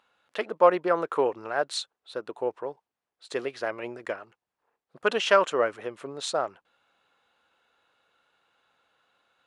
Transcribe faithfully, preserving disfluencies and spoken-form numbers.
"Take the body beyond the cordon, lads," said the corporal, still examining the gun, "and put a shelter over him from the sun."